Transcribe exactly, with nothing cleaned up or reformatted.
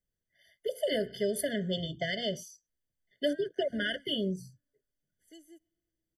¿Viste lo que usan los militares? Los Doctor Martins. Sí, sí.